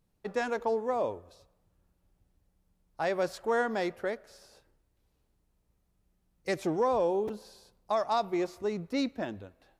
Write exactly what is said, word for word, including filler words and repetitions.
identical rows. I have a square matrix. Its rows are obviously dependent.